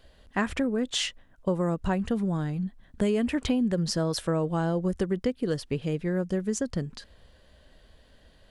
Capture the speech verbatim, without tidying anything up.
After which, over a pint of wine, they entertained themselves for a while with the ridiculous behaviour of their visitant.